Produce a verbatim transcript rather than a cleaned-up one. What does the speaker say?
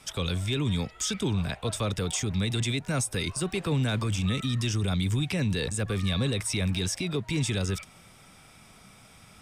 Szkole w Wieluniu. Przytulne, otwarte od siódmej do dziewiętnastej, z opieką na godziny i dyżurami w weekendy. Zapewniamy lekcje angielskiego pięć razy w